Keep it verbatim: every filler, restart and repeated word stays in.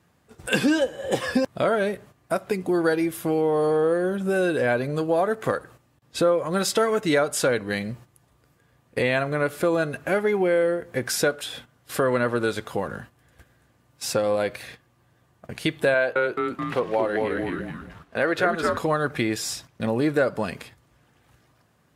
All right, I think we're ready for the adding the water part. So I'm going to start with the outside ring, and I'm going to fill in everywhere except for whenever there's a corner. So like, I keep that, put water here, here. And every time there's a corner piece, I'm going to leave that blank.